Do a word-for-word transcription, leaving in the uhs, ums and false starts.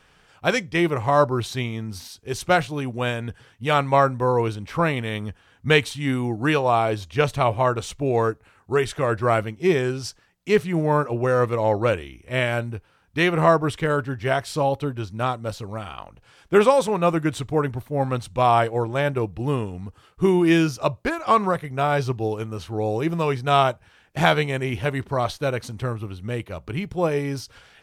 I think David Harbour scenes, especially when Jan Mardenborough is in training, makes you realize just how hard a sport race car driving is if you weren't aware of it already. And David Harbour's character, Jack Salter, does not mess around. There's also another good supporting performance by Orlando Bloom, who is a bit unrecognizable in this role, even though he's not having any heavy prosthetics in terms of his makeup. But he plays